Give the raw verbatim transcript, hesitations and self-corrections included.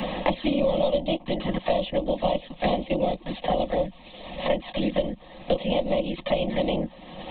I see you are not addicted to the fashionable vice of fancy work, Miss Tulliver, said Stephen, looking at Maggie's pain rimming.